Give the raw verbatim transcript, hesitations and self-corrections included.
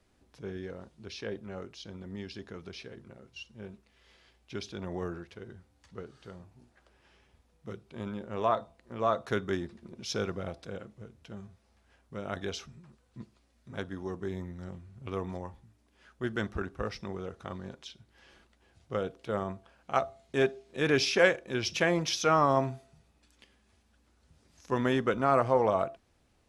the uh, the shape notes and the music of the shape notes, and just in a word or two. But uh, but and a lot a lot could be said about that. But uh, but I guess maybe we're being um, a little more. We've been pretty personal with our comments, but um, I, it it has sh has changed some for me, but not a whole lot.